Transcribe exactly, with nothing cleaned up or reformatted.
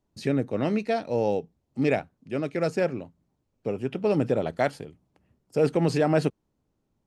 sanción económica o, mira, yo no quiero hacerlo, pero yo te puedo meter a la cárcel. ¿Sabes cómo se llama eso?